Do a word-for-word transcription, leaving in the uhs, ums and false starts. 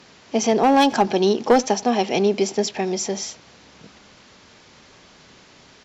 As an online company, Ghost does not have any business premises.